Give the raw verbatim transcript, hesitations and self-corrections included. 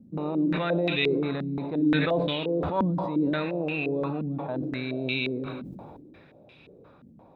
ينقلب إليك البصر خاسئا وهو حسير